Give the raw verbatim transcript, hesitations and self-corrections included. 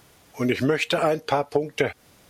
Und ich möchte ein paar Punkte